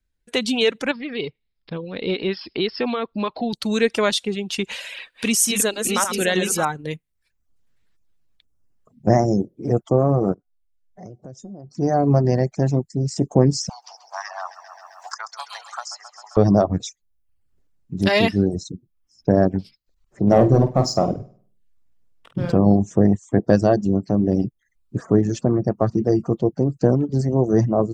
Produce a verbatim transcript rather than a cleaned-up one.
ter dinheiro para viver. Então, esse, esse é uma, uma cultura que eu acho que a gente precisa naturalizar, né? Véi, eu tô. É impressionante a maneira que a gente se conheceu. Porque eu tô bem passivo com burnout de É, tudo isso. Sério. Final do ano passado. é, Então foi, foi pesadinho também. E foi justamente a partir daí que eu tô tentando desenvolver novos